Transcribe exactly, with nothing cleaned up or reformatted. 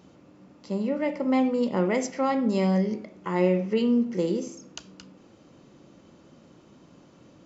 can you recommend me a restaurant near Irving Place